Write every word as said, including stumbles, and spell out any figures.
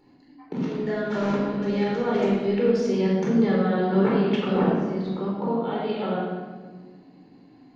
Indangamuntu yabaye virusi yatumye abantu bicwa bazizwa ko ari Abatutsi